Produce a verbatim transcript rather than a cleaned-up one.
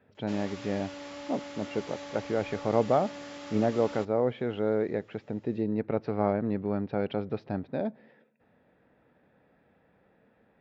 gdzie no, na przykład trafiła się choroba i nagle okazało się, że jak przez ten tydzień nie pracowałem, nie byłem cały czas dostępny,